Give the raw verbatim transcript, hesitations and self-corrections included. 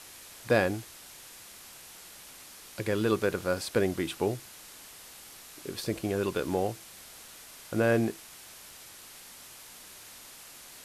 Then I get a little bit of a spinning beach ball. It was sinking a little bit more. And then